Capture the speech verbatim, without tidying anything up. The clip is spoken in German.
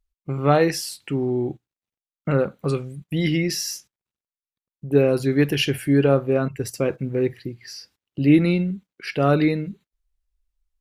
Weißt du, äh, also wie hieß der sowjetische Führer während des Zweiten Weltkriegs? Lenin, Stalin,